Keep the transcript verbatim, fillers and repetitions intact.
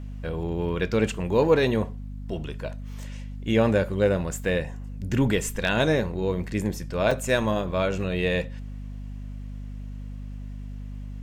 u retoričkom govorenju publika. I onda ako gledamo s te druge strane u ovim kriznim situacijama, važno je